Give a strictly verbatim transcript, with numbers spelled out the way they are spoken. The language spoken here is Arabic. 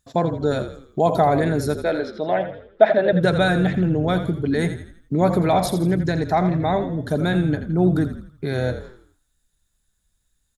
فرض واقع علينا الذكاء الاصطناعي، فاحنا نبدا بقى ان احنا نواكب الايه، نواكب العصر ونبدا نتعامل معاه، وكمان نوجد آه،